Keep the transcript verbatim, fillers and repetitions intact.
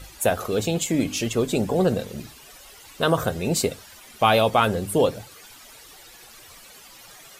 在核心区域持球进攻的能力，那么很明显八一八能做的。